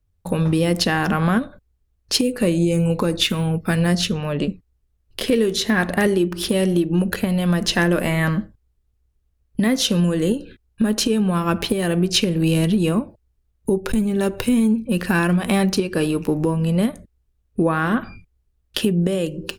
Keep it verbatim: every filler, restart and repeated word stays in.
kom biacara man tye ka yengo ka congo pa naci ki lucat alip ki alip mukene macalo en naci ma tye mwaka pyerabicel wiye aryo openyo lapiny i kare ma en tye ka yubo bongine war ki beg.